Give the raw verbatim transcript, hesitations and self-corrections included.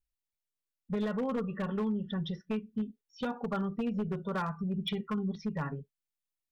Del lavoro di Carloni e Franceschetti si occupano tesi e dottorati di ricerca universitari.